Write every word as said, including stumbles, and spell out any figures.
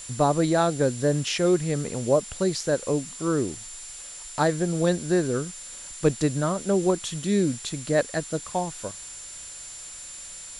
Baba Yaga then showed him in what place that oak grew. Ivan went thither, but did not know what to do to get at the coffer.